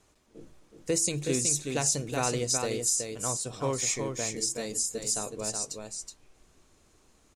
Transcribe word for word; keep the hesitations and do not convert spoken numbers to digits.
This includes, this includes Pleasant, Pleasant Valley Estates, Valley Estates and also Horseshoe, Horseshoe Bend Estates to the southwest.